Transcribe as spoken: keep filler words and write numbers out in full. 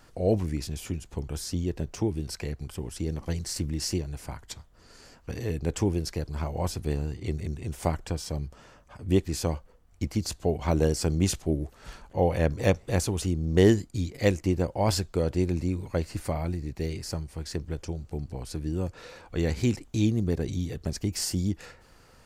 overbevisende synspunkt at sige, at naturvidenskaben så at sige, er en rent civiliserende faktor. Naturvidenskaben har jo også været en, en, en faktor, som virkelig så i dit sprog har ladet sig misbruge, og er, er, er så at sige med i alt det, der også gør dette liv rigtig farligt i dag, som for eksempel atombomber og så videre. Og jeg er helt enig med dig i, at man skal ikke sige,